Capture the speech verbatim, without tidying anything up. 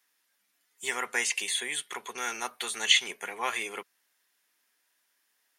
Європейський Союз пропонує надто значні переваги європейським